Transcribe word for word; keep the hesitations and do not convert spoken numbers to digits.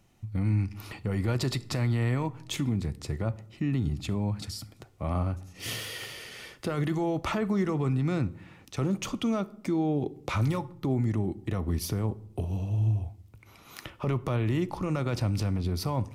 음, 여기가 제 직장이에요. 출근 자체가 힐링이죠. 하셨습니다. 와. 자, 그리고 팔구일오 번님은 저는 초등학교 방역도우미로 일하고 있어요. 오. 하루빨리 코로나가 잠잠해져서